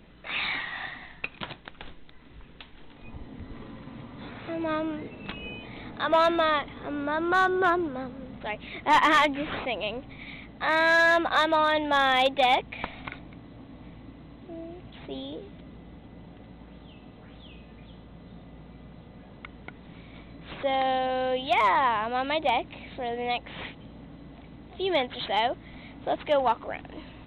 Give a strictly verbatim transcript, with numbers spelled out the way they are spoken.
Mom, I'm on my, I'm, I'm, I'm, I'm, I'm sorry, uh, I'm just singing. Um, I'm on my deck. Let's see. So, yeah, I'm on my deck for the next few minutes or so. So let's go walk around.